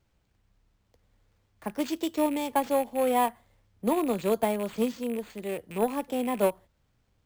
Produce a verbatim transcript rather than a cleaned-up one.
核磁気共鳴画像法や脳の状態をセンシングする脳波計など、